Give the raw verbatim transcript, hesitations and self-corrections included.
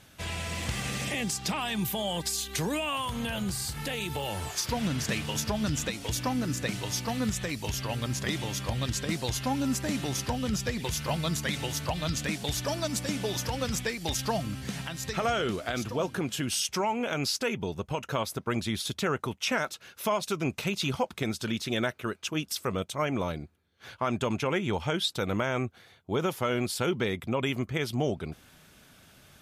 It's time for Strong and Stable. Strong and Stable, Strong and Stable, Strong and Stable, Strong and Stable, Strong and Stable, Strong and Stable, Strong and Stable, Strong and Stable, Strong and Stable, Strong and Stable, Strong and Stable, Strong and Stable, Strong and Stable. Hello and welcome to Strong and Stable, the podcast that brings you satirical chat faster than Katie Hopkins deleting inaccurate tweets from her timeline. I'm Dom Jolly, your host, and a man with a phone so big not even Piers Morgan